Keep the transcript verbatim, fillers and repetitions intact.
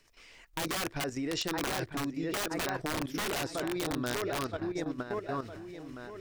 اگر پذیرش محدودیت و کنترل از سوی مردان